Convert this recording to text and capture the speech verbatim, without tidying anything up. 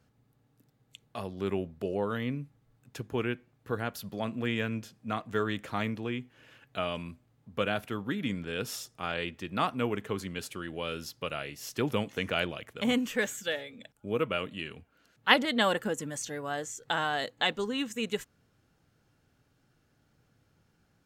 a little boring, to put it perhaps bluntly and not very kindly. Um, but after reading this, I did not know what a cozy mystery was, but I still don't think I like them. Interesting. What about you? I did know what a cozy mystery was. Uh, I believe the def-